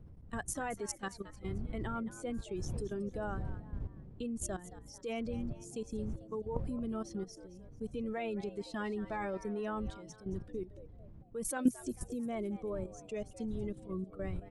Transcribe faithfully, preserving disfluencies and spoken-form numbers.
Outside this Castleton, an armed sentry stood on guard. Inside, standing, sitting, or walking monotonously, within range of the shining barrels in the arm chest on the poop, were some sixty men and boys dressed in uniform grey.